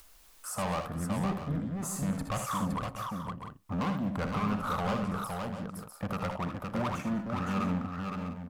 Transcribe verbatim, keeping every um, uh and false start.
Салаты и сельдь под шубой. Многие готовят холодец. холодец. Это такой это очень жирный, жирный